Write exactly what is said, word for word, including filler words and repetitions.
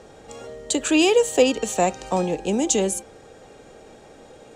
To create a fade effect on your images,